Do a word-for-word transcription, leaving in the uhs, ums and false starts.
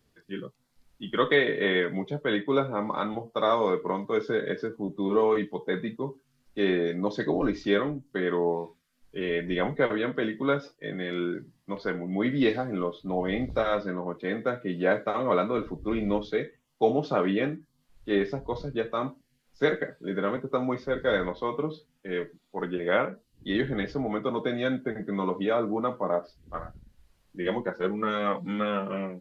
estilo. Y creo que eh, muchas películas han, han mostrado de pronto ese, ese futuro hipotético que no sé cómo lo hicieron, pero eh, digamos que habían películas en el, no sé, muy, muy viejas, en los noventas, en los ochentas, que ya estaban hablando del futuro y no sé cómo sabían que esas cosas ya están cerca, literalmente están muy cerca de nosotros eh, por llegar, y ellos en ese momento no tenían tecnología alguna para, para digamos que hacer una, una